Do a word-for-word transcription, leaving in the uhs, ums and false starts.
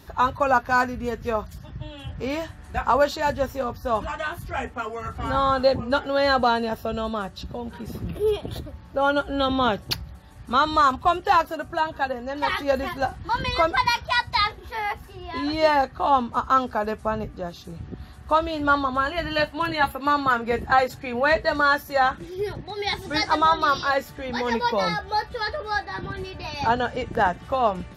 and color coordinate you. Mm-hmm. Eh? I wish she adjust you up so. That stripe I work on. No, they, nothing when you're born here so no match. Come kiss me. No, nothing no match. My mom, come talk to the planker then. Them not see you this. Mommy, come. Look for the captain jersey. Yeah, come. I anchor the pan it, Joshie. Come in, mama. My lady left money after my mom get ice cream. Wait them ask ya. Mommy, I bring my mom ice cream what money come. That, what about that money there? I don't eat that. Come.